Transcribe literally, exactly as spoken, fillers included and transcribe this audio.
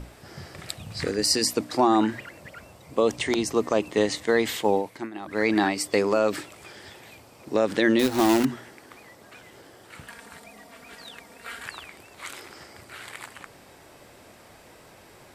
So this is the plum. Both trees look like this, very full, coming out very nice. They love, love their new home.